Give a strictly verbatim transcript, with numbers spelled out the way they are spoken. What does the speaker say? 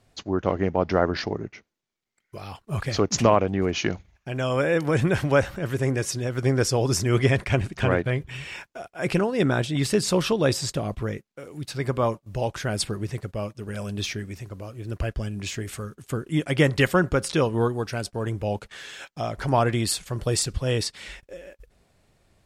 we're talking about driver shortage. Wow. Okay. So it's not a new issue. I know it, what, what, everything that's everything that's old is new again, kind of kind right. of thing. Uh, I can only imagine. You said social license to operate. Uh, we think about bulk transport. We think about the rail industry. We think about even the pipeline industry. For for again, different, but still, we're we're transporting bulk uh, commodities from place to place. Uh,